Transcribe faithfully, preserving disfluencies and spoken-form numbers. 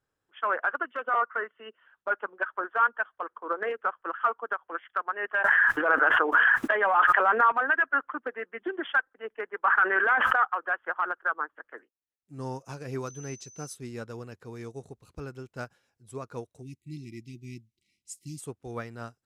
شوی. هغه ته جزا ورکړل شي بلکې موږ خپل ځان ته خپل کورنۍ ته خپل خلکو ته خپل شتمنۍ ته ضرر رسوو. دا یو عاقلانه عمل نه دی، بلکې په دې بدون د شک په دې کې د بهرنیو لاس او داسې حالت رامنځته کوي. نو هغه هیوادونه چې تاسو یې یادونه کوئ هغه خو په خپله دلته ځواک او قوت نه لري، دوی باید ستاسو په وینا